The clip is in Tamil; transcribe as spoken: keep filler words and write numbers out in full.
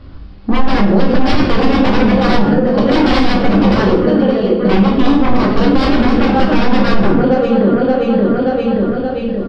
வேண்டும்